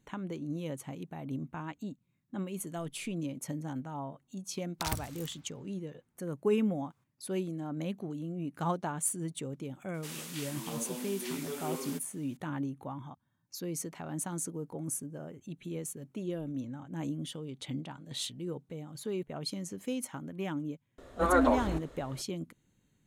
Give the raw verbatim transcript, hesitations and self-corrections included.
他们的营业额才一百零八亿，那么一直到去年成长到一千八百六十九亿的这个规模，所以呢每股盈余高达四十九点二五元，是非常的高，仅次于大立光，所以是台湾上市柜公司的 E P S 的第二名，那营收也成长了十六倍，所以表现是非常的亮眼。而这么亮眼的表现